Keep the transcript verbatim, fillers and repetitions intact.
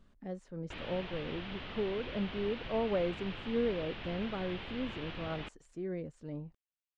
As for Mister Orgreave, he could and did always infuriate them by refusing to answer seriously.